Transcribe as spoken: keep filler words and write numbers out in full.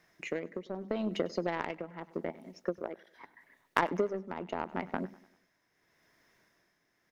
drink or something just so that I don't have to dance, because like I, this is my job, my fun.